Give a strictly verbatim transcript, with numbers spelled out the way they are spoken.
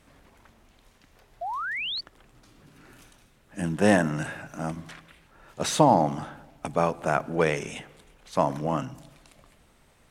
And then um, a psalm about that way, Psalm one.